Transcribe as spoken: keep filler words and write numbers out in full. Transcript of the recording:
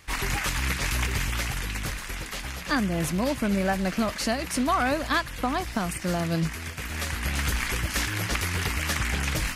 And there's more from the eleven o'clock show tomorrow at five past eleven.